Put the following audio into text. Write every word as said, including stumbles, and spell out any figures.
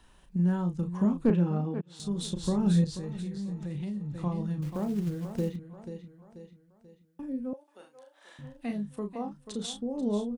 Now the crocodile was so surprised at hearing the hen call him brother that he cried open and forgot to swallow